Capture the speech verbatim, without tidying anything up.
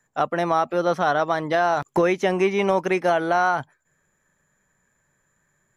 ਆਪਣੇ ਮਾਪਿਓ ਦਾ ਸਹਾਰਾ ਬਣ ਜਾ, ਕੋਈ ਚੰਗੀ ਜੀ ਨੌਕਰੀ ਕਰ ਲਾ।